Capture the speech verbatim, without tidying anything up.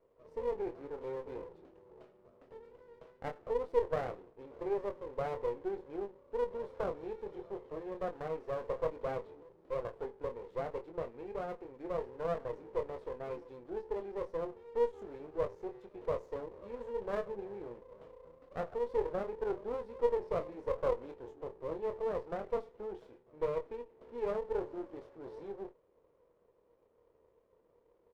sem agredir o meio ambiente. A Conservale, empresa fundada em dois mil, produz palmitos de pupunha da mais alta qualidade. Ela foi planejada de maneira a atender às normas internacionais de industrialização, possuindo a certificação I S O nove mil e um. A Conservale produz e comercializa palmitos pupunha com as marcas Tush, N E P, que é um produto exclusivo